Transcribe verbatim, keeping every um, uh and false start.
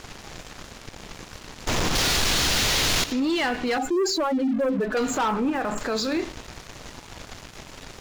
Нет, я слышу анекдот до конца. Мне расскажи.